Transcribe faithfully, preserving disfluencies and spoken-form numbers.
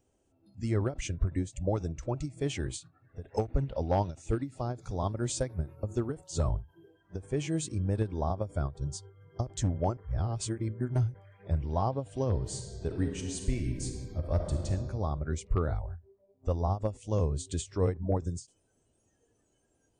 The eruption produced more than twenty fissures that opened along a thirty-five kilometer segment of the rift zone. The fissures emitted lava fountains up to one and lava flows that reached speeds of up to ten kilometers per hour. The lava flows destroyed more than